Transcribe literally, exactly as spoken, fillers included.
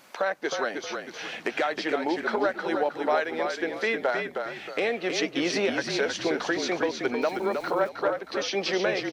Practice range. It guides you to move correctly while providing instant feedback and gives you easy access to increasing both the number of correct repetitions you make